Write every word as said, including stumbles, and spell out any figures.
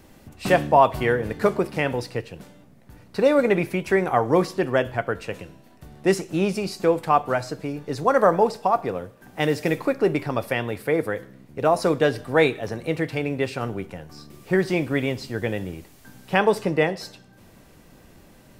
Chef Bob here in the Cook with Campbell's kitchen. Today we're going to be featuring our roasted red pepper chicken. This easy stovetop recipe is one of our most popular and is going to quickly become a family favorite. It also does great as an entertaining dish on weekends. Here's the ingredients you're going to need. Campbell's condensed,